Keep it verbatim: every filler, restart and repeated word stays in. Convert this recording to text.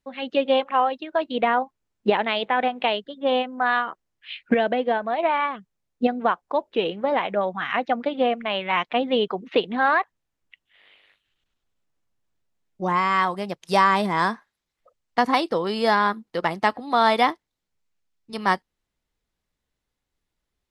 Tôi hay chơi game thôi chứ có gì đâu. Dạo này tao đang cày cái game ờ, rờ pê giê mới ra. Nhân vật cốt truyện với lại đồ họa trong cái game này là cái gì cũng xịn hết. Wow, game nhập vai hả? Tao thấy tụi ờ, tụi bạn tao cũng mê đó. Nhưng mà